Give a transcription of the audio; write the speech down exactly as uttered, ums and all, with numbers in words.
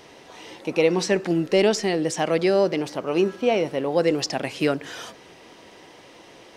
que queremos ser punteros en el desarrollo de nuestra provincia y desde luego de nuestra región.